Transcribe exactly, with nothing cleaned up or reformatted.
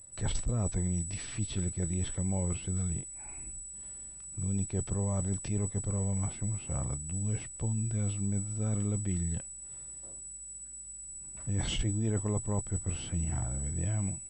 castrato, quindi è difficile che riesca a muoversi da lì. L'unica è provare il tiro che prova Massimo Sala, due sponde a smezzare la biglia e a seguire con la propria per segnare. Vediamo.